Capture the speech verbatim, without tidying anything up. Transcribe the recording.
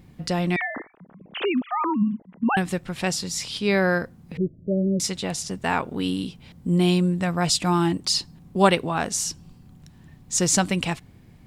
diner. One of the professors here who suggested that we name the restaurant what it was. So something cafe.